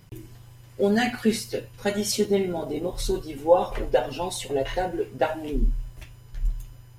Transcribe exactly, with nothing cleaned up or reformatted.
On incruste traditionnellement des morceaux d'ivoire ou d'argent sur la table d'harmonie.